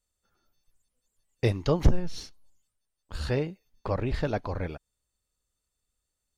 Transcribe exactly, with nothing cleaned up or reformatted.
Entonces, G corrige la correla.